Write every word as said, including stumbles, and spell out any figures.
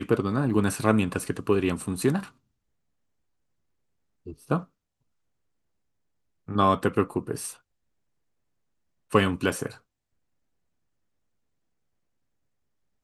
perdona, algunas herramientas que te podrían funcionar. ¿Listo? No te preocupes. Fue un placer.